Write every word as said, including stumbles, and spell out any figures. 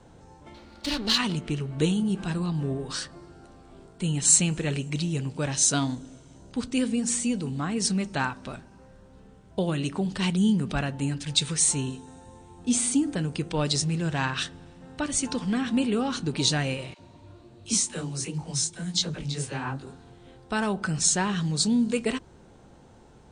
Trabalhe pelo bem e para o amor. Tenha sempre alegria no coração por ter vencido mais uma etapa. Olhe com carinho para dentro de você e sinta no que podes melhorar para se tornar melhor do que já é. Estamos em constante aprendizado para alcançarmos um degrau